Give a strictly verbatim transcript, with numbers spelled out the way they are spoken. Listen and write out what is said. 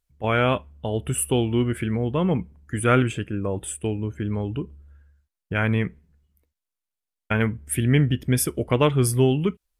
Bayağı alt üst olduğu bir film oldu ama güzel bir şekilde alt üst olduğu film oldu. Yani yani filmin bitmesi o kadar hızlı oldu